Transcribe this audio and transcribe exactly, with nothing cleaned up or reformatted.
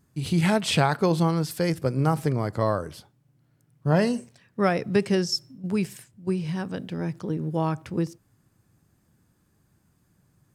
he had shackles on his faith, but nothing like ours, right? Right, because we've we haven't directly walked with